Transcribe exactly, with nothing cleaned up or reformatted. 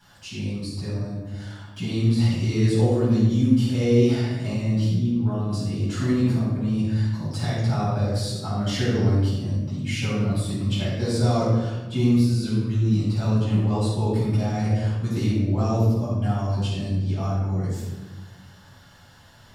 James Dillon. James is over in the U K, and he runs a training company called Tech Topics. I'm going to share the link in the show notes so you can check this out. James is a really intelligent, well-spoken guy with a wealth of knowledge in the automotive